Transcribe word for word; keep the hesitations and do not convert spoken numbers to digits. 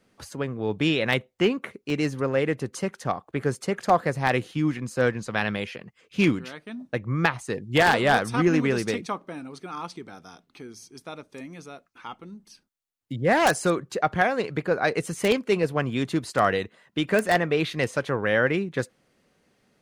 swing will be. And I think it is related to TikTok because TikTok has had a huge insurgence of animation. Huge. You reckon? Like massive. Yeah, yeah. What's really, really big. TikTok ban. I was going to ask you about that because is that a thing? Has that happened? Yeah, so t- apparently, because I, it's the same thing as when YouTube started, because animation is such a rarity, just